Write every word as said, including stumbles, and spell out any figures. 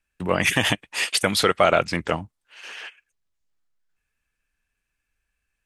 Bom, estamos preparados então.